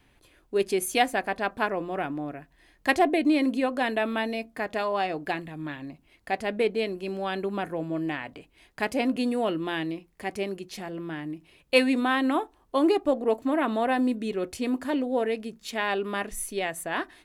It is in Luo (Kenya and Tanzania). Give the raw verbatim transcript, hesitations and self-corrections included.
weche siasa kata paro moro amora. Kata bed ni en gi oganda mane kata oayo oganda mane, kata bed ni en gi mwandu maromo nade, kata en gi nyuol mane, kata en gi chal mane. Ewi mano, onge pogruok moro amora mibiro tim kaluwore gi chal mar siasa